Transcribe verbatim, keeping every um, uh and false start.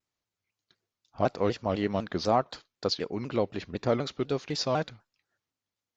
Hat euch mal jemand gesagt, dass ihr unglaublich mitteilungsbedürftig seid?